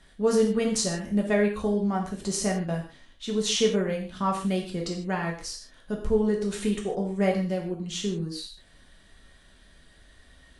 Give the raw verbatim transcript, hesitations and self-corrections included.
was in winter, in a very cold month of December. She was shivering, half naked, in rags. Her poor little feet were all red in their wooden shoes.